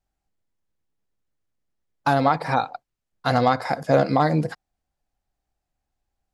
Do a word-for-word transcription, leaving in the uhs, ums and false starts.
انا معاك حق. انا معاك حق فعلا، معاك عندك